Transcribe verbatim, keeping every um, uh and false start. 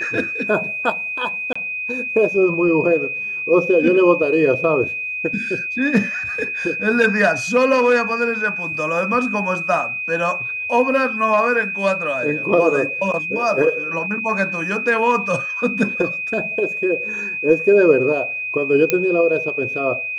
Eso es muy bueno. Hostia, yo le votaría, ¿sabes? Sí, él decía, solo voy a poner ese punto, lo demás como está, pero obras no va a haber en cuatro En años. cuatro. Joder, todos, Eh, "Buah, pues eh, lo mismo que tú, yo te voto. Te voto". Es que, es que de verdad, cuando yo tenía la hora esa pensaba,